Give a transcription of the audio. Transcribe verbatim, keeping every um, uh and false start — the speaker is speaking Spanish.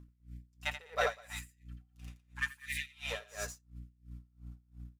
¿Qué te parece? ¿Preferirías